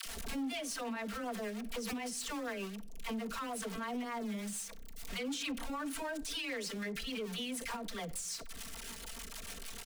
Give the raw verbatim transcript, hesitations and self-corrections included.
When this, oh my brother, is my story, and the cause of my madness, then she poured forth tears and repeated these couplets.